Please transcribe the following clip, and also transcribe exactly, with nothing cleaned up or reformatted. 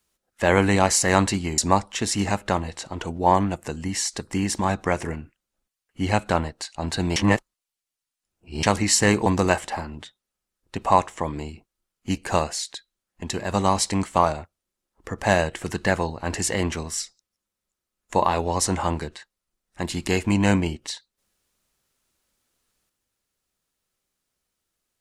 Verily I say unto you, as much as ye have done it unto one of the least of these my brethren, ye have done it unto me. Shall he say on the left hand, Depart from me, ye cursed, into everlasting fire, prepared for the devil and his angels. For I was an hungered, and ye gave me no meat.